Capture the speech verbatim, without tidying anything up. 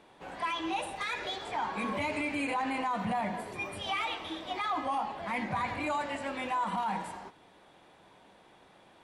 Kindness our nature. Integrity run in our blood. Sincerity in our work. And patriotism in our hearts.